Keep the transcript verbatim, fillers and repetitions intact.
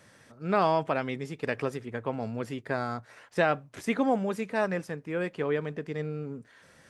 No, para mí ni siquiera clasifica como música. O sea, sí como música en el sentido de que obviamente tienen